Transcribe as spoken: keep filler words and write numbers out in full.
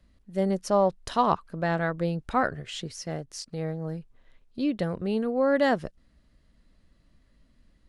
Then it's all talk about our being partners, she said sneeringly. You don't mean a word of it.